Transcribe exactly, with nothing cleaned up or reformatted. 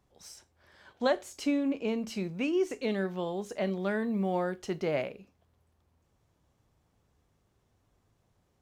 Let's tune into these intervals and learn more today.